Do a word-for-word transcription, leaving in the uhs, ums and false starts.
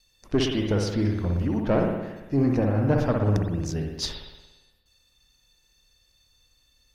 besteht aus vielen Computern, die miteinander verbunden sind.